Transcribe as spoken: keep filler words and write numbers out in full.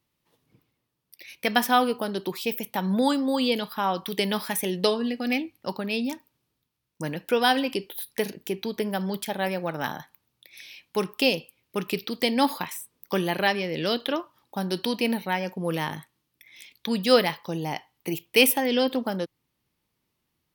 ¿Te ha pasado que cuando tu jefe está muy, muy enojado, tú te enojas el doble con él o con ella? Bueno, es probable que tú, te, que tú tengas mucha rabia guardada. ¿Por qué? Porque tú te enojas con la rabia del otro cuando tú tienes rabia acumulada. Tú lloras con la tristeza del otro cuando